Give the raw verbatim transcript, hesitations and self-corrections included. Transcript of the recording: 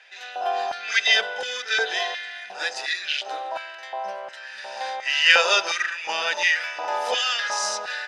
Мне подали надежду, я дурманил вас